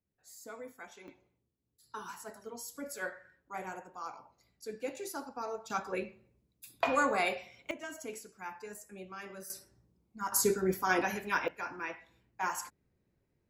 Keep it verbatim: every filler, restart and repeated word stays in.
So refreshing. Oh, it's like a little spritzer right out of the bottle. So get yourself a bottle of Chuckley, pour away. It does take some practice. I mean, mine was not super refined. I have not gotten my Basque